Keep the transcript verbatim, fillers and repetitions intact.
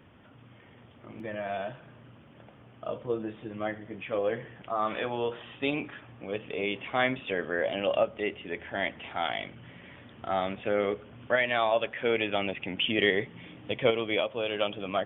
I'm gonna upload this to the microcontroller. Um, it will sync with a time server and it'll update to the current time. Um, so right now all the code is on this computer. The code will be uploaded onto the microcontroller.